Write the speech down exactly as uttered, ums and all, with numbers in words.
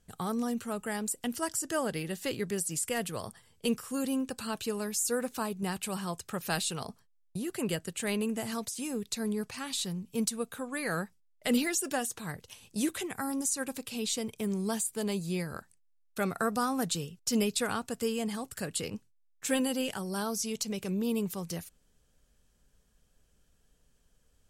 online programs, and flexibility to fit your busy schedule, including the popular Certified Natural Health Professional. You can get the training that helps you turn your passion into a career. And here's the best part. You can earn the certification in less than a year. From herbology to naturopathy and health coaching, Trinity allows you to make a meaningful difference.